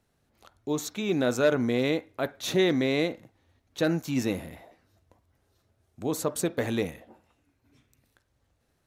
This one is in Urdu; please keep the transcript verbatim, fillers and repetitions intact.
اس کی نظر میں اچھے میں چند چیزیں ہیں، وہ سب سے پہلے ہیں.